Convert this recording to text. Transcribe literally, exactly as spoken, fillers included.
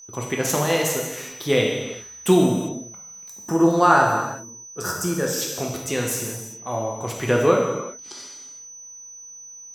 A conspiração é essa, que é, tu, por um lado, retiras competência ao conspirador,